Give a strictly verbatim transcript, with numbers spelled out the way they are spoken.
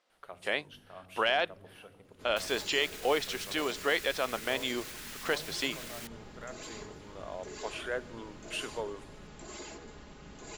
Okay. Brad uh, says, Jake, oyster stew is great. That's on the menu for Christmas Eve.